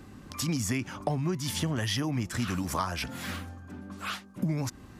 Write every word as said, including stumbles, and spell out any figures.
optimiser en modifiant la géométrie de l'ouvrage ou en